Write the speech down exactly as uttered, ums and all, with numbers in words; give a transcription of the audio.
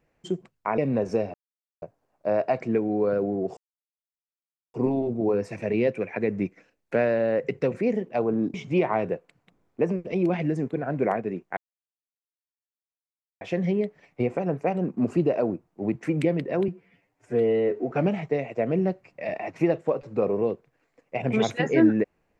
على النزاهه، آه، اكل و- وخروج وسفريات والحاجات دي. فالتوفير او ال- مش دي عاده، لازم اي واحد لازم يكون عنده العاده دي، عشان هي هي فعلا فعلا مفيده قوي وبتفيد جامد قوي. في وكمان هت- هتعمل لك، هتفيدك في وقت الضرورات. احنا مش مش عارفين لازم ال...